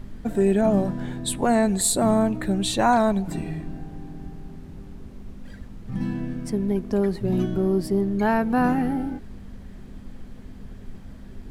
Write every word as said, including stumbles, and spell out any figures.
Of it all is when the sun comes shining through, to make those rainbows in my mind.